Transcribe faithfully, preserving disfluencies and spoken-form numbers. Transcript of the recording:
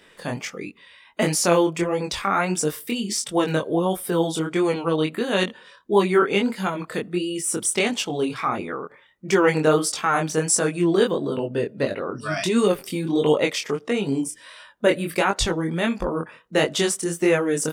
country. And so during times of feast, when the oil fields are doing really good, well, your income could be substantially higher during those times. And so you live a little bit better. Right. You do a few little extra things. But you've got to remember that just as there is a